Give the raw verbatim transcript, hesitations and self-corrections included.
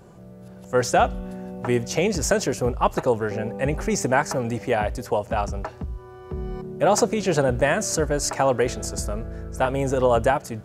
First up, we've changed the sensor to an optical version and increased the maximum D P I to twelve thousand. It also features an advanced surface calibration system, so that means it'll adapt to